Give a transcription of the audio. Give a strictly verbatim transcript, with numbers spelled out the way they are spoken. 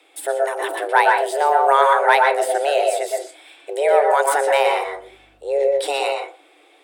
for left or right. There's no wrong or right with this for me. It's just, if you are once a man, you can't